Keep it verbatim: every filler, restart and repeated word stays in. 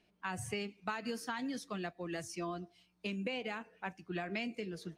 hace varios años con la población en Vera, particularmente en los últimos